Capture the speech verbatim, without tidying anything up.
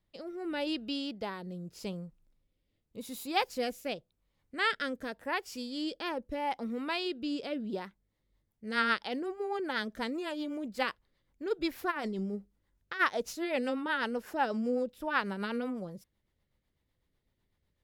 nhoma yi bi da ne nkyɛn. Nsusuiɛ kyerɛ sɛ, na anka krakye yi ɛrepɛ nhoma yi bi awia, na ɛno mu na nkanea yi mu gya no bi faa ne mu, a akyire no maa no faa mu toaa nananom wɔn nsa.